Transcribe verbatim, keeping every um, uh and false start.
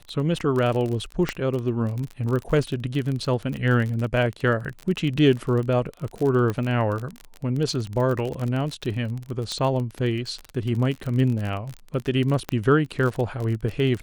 so Mister Rattle was pushed out of the room and requested to give himself an airing in the backyard, which he did for about a quarter of an hour, when Missus Bartle announced to him with a solemn face that he might come in now, but that he must be very careful how he behaved